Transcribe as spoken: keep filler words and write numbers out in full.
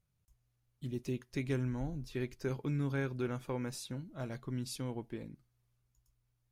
Il était également directeur honoraire de l'information à la Commission européenne.